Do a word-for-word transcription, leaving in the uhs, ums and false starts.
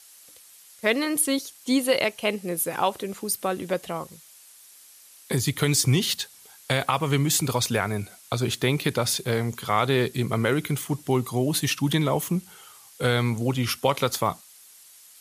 Können sich diese Erkenntnisse auf den Fußball übertragen? Sie können es nicht, aber wir müssen daraus lernen. Also ich denke, dass ähm, gerade im American Football große Studien laufen, ähm, wo die Sportler zwar